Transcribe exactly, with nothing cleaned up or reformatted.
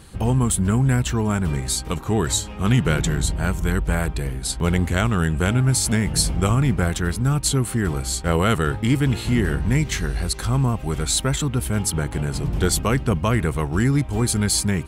Almost no natural enemies. Of course, honey badgers have their bad days. When encountering venomous snakes, the honey badger is not so fearless. However, even here, nature has come up with a special defense mechanism. Despite the bite of a really poisonous snake,